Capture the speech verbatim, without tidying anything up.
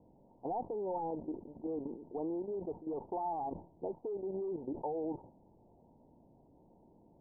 And that's thing you want to do, do when you use your fly line, make sure you use the old